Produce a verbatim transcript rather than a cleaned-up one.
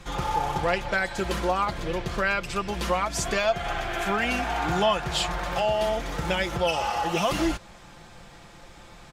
Going right back to the block, little crab dribble, drop step, free lunch all night long. Are you hungry?